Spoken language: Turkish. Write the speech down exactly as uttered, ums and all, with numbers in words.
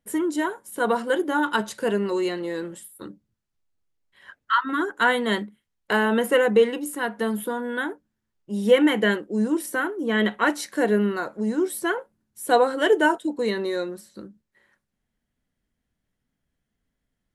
Yatınca sabahları daha aç karınla uyanıyormuşsun. Ama aynen e, mesela belli bir saatten sonra yemeden uyursan yani aç karınla uyursan sabahları daha tok uyanıyormuşsun.